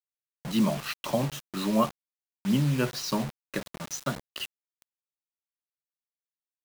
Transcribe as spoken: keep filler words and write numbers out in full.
Dimanche trente juin mille neuf cent quatre-vingt-cinq.